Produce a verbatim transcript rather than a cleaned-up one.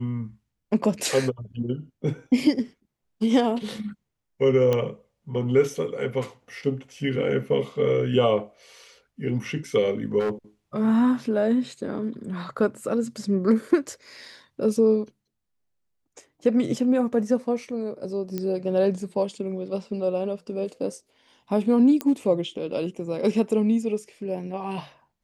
Hm, Oh Gott. anderen dienen. Ja. Oder man lässt halt einfach bestimmte Tiere einfach, äh, ja, ihrem Schicksal über. Ah, vielleicht, ja. Ach Gott, das ist alles ein bisschen blöd. Also, ich habe mir, ich hab mir auch bei dieser Vorstellung, also diese, generell diese Vorstellung, mit was, wenn du alleine auf der Welt wärst, habe ich mir noch nie gut vorgestellt, ehrlich gesagt. Also ich hatte noch nie so das Gefühl, ah,